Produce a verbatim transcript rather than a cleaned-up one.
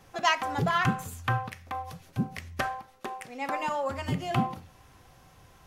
Go back to my box. We never know what we're gonna do.